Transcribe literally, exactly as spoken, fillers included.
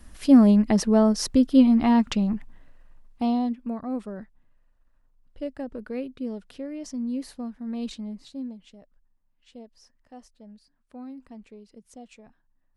feeling as well as speaking and acting, and, moreover, pick up a great deal of curious and useful information in seamanship, ships, customs, foreign countries, et cetera.